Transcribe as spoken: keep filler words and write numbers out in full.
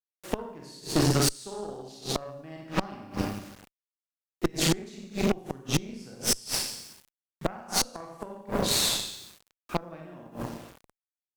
focus is the souls of mankind. It's reaching people for Jesus. That's our focus. How do I know?